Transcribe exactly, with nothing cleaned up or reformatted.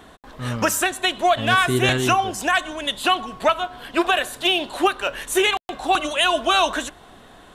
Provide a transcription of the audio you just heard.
Mm. But since they brought Nasir Jones, now you in the jungle, brother. You better scheme quicker. See, they don't call you ill will because you